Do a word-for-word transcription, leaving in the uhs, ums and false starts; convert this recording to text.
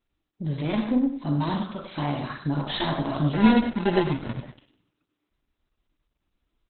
We werken van maandag tot vrijdag, maar op zaterdag en zondag hebben we weekend.